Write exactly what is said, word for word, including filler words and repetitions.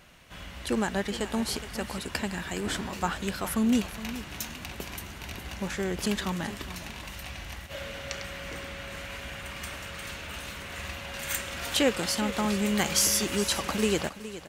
就买了这些东西，再过去看看还有什么吧。一盒蜂蜜，我是经常买。这个相当于奶昔，有巧克力的。